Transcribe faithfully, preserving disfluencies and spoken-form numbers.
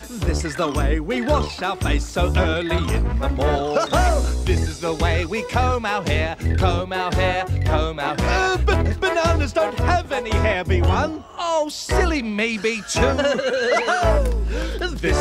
This is the way we wash our face so early in the morning. This is the way we comb our hair, comb our hair, comb our hair. Uh, but bananas don't have any hair, B one. Oh, silly me, B two. This